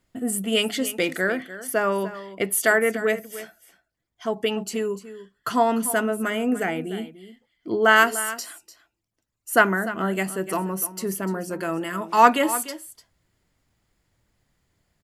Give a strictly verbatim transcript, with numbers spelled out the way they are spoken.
This is The Anxious Baker. So it started with helping to calm some of my anxiety. Last summer, well, I guess it's almost two summers ago now, August